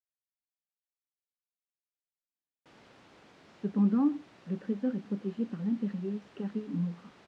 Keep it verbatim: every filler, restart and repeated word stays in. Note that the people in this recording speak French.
Cependant, le trésor est protégé par l'impérieuse Kari Mora.